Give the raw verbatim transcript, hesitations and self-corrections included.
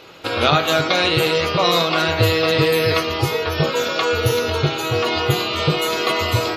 राजा गए कौन दे